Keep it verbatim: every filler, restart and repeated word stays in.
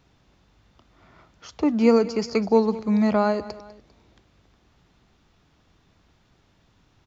что делать если голубь умирает